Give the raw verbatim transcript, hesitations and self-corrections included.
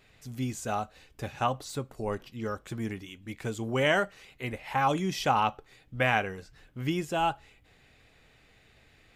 Visa to help support your community, because where and how you shop matters. Visa